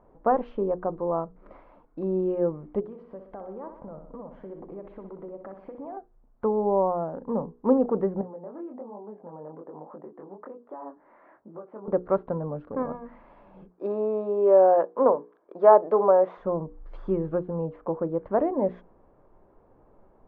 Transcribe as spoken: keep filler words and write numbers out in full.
першій, яка була. І тоді все стало ясно, ну, що якщо буде якась фігня, то ну, ми нікуди з ними не вийдемо, ми з ними не будемо ходити в укриття, бо це буде просто неможливо. Mm-hmm. І, ну, я думаю, що всі зрозуміють, в кого є тварини,